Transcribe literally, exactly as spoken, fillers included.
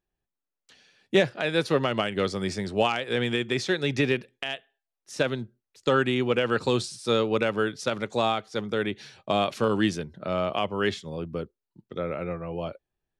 Yeah, I, that's where my mind goes on these things. Why? I mean, they, they certainly did it at seven thirty, whatever, close to whatever, seven o'clock, seven thirty, uh, for a reason, uh, operationally, but but I, I don't know what.